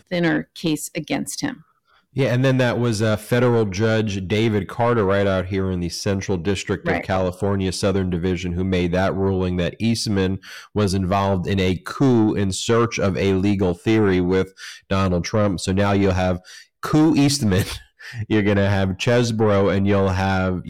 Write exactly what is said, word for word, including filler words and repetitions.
thinner case against him. Yeah, and then that was uh, federal judge David Carter right out here in the Central District of right. California, Southern Division, who made that ruling that Eastman was involved in a coup in search of a legal theory with Donald Trump. So now you'll have coup Eastman, you're going to have Chesebro, and you'll have